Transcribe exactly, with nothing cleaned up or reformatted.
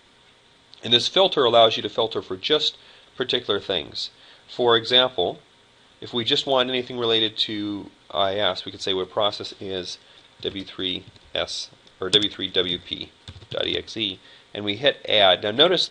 And this filter allows you to filter for just particular things. For example, if we just want anything related to I S, we could say what process is W three S or W three W P dot E X E, and we hit add. Now notice